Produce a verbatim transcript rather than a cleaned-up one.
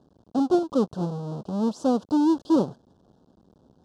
and don't go turning into yourself, do you, Phil?